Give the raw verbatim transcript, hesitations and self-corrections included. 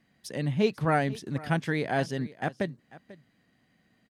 and hate crimes in the country as an epidemic.